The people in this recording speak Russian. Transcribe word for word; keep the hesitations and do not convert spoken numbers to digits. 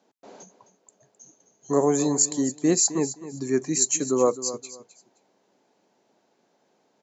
грузинские песни две тысячи двадцать